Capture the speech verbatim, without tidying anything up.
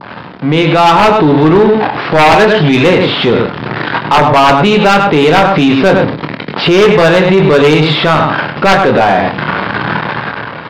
Meghahatuburu forest village आबादी का तेरह फीसद छे बरे की बरेश घटदा है।